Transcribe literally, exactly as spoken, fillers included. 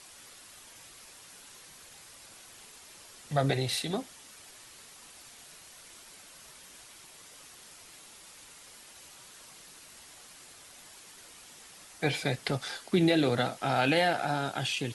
Va benissimo. Perfetto. Quindi allora, ah, lei ha, ha scelto